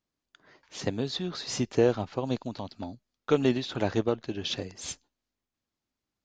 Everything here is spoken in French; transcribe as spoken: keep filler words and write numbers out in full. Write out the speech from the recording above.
Ces mesures suscitèrent un fort mécontentement, comme l'illustre la révolte de Chaise.